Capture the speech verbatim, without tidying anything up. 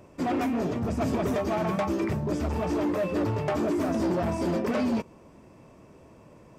Matamu com essa situação barba, com essa situação breve, com essa situação